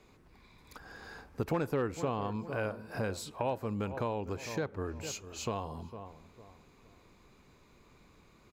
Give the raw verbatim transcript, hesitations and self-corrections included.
The twenty-third Psalm uh, has often been called the Shepherd's Psalm.